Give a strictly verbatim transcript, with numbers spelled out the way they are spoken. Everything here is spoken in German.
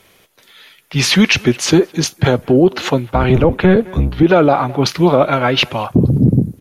Die Südspitze ist per Boot von Bariloche und Villa La Angostura erreichbar.